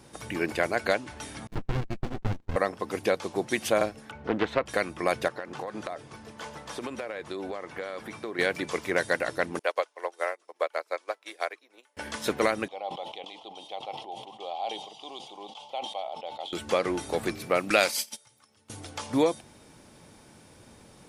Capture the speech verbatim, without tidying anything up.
Direncanakan, orang pekerja toko pizza menyesatkan pelacakan kontak. Sementara itu, warga Victoria diperkirakan akan mendapat pelonggaran pembatasan lagi hari ini setelah negara bagian itu mencatat dua puluh dua hari berturut-turut tanpa ada kasus baru covid sembilan belas. Dua